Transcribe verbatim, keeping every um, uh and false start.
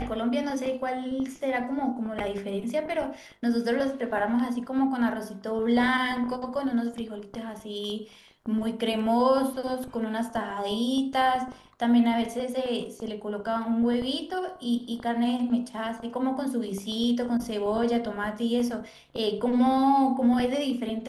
Colombia, no sé cuál será como, como la diferencia, pero nosotros los preparamos así como con arrocito blanco, con unos frijolitos así muy cremosos, con unas tajaditas. También a veces se, se le coloca un huevito y, y carne desmechada, así como con su guisito, con cebolla, tomate y eso. Eh, ¿cómo, cómo es de diferente